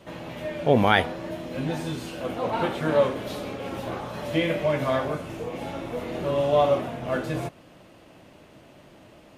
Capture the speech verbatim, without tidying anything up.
Oh my. And this is a, a picture of Dana Point Harbor. Still a lot of artistic